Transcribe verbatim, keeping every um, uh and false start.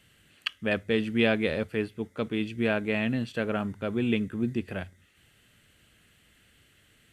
Web page भी आ गया है, फेसबुक का पेज भी आ गया है एंड इंस्टाग्राम का भी लिंक भी दिख रहा है।